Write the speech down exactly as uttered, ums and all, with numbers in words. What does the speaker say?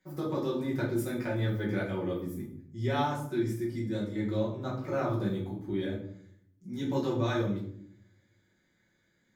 Prawdopodobnie ta piosenka nie wygra Eurowizji. Ja stylistyki Daddiego naprawdę nie kupuję. Nie podobają mi